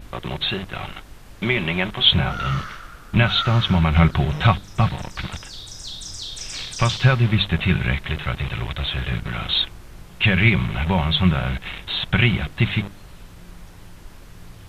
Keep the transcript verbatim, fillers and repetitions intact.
mot sidan, mynningen på snäden, nästan som om man höll på att tappa vapnet. Fast Teddy visste tillräckligt för att inte låta sig luras. Kerim var en sån där spretig fick